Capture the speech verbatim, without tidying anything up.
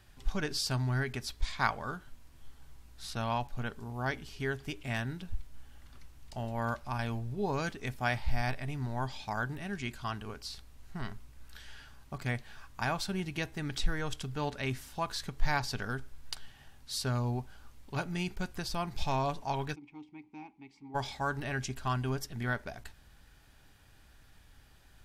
put it somewhere it gets power. So I'll put it right here at the end, or I would if I had any more hardened energy conduits. Hmm. Okay, I also need to get the materials to build a flux capacitor, so let me put this on pause. I'll go get the materials to make that, make some more hardened energy conduits, and be right back.